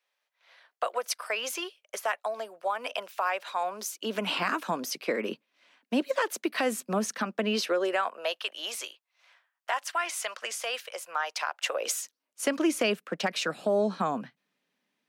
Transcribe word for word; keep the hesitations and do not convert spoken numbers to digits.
But what's crazy is that only one in five homes even have home security. Maybe that's because most companies really don't make it easy. That's why SimpliSafe is my top choice. SimpliSafe protects your whole home.